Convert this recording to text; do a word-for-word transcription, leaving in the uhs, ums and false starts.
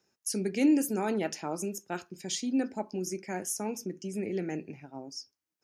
Zum Beginn des neuen Jahrtausends brachten verschiedene Popmusiker Songs mit diesen Elementen heraus.